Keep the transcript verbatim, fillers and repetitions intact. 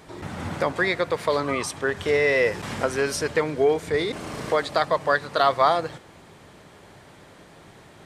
Então, por que que eu tô falando isso? Porque às vezes você tem um Golf aí, pode estar com a porta travada.